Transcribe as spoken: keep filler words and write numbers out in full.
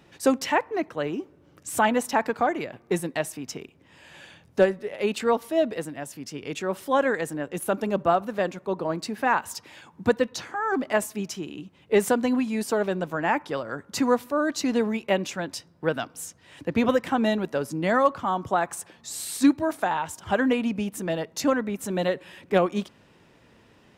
So technically, sinus tachycardia is an S V T. The atrial fib is an S V T. Atrial flutter is an, it's something above the ventricle going too fast. But the term S V T is something we use sort of in the vernacular to refer to the reentrant rhythms. The people that come in with those narrow, complex, super fast, one hundred eighty beats a minute, two hundred beats a minute, go